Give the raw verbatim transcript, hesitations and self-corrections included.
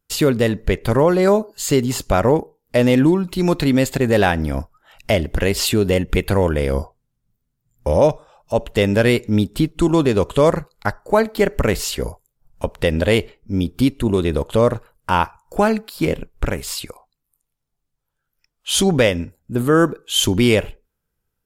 precio del petróleo se disparó en el último trimestre del año. El precio del petróleo. O obtendré mi título de doctor a cualquier precio. Obtendré mi título de doctor a cualquier precio. Suben, the verb subir.